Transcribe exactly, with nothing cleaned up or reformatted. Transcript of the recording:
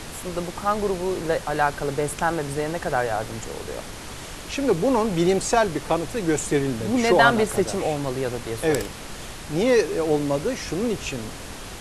aslında bu kan grubuyla alakalı beslenme bize ne kadar yardımcı oluyor? Şimdi bunun bilimsel bir kanıtı gösterilmedi. Bu neden bir seçim kadar olmalı ya da diye sorayım. Evet. Niye olmadı? Şunun için